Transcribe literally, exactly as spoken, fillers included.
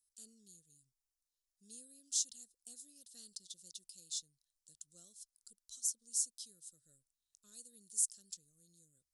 and Miriam. Miriam should have every advantage of education that wealth could possibly secure for her, either in this country or in Europe.